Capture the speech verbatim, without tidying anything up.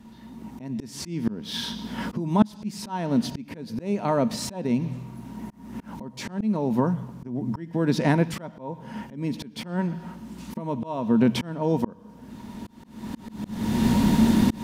and deceivers, who must be silenced because they are upsetting or turning over. The Greek word is anatrepo. It means to turn from above or to turn over.